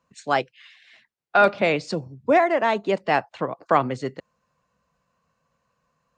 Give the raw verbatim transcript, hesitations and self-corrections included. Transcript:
It's like, "Okay, so where did I get that thro from? Is it the"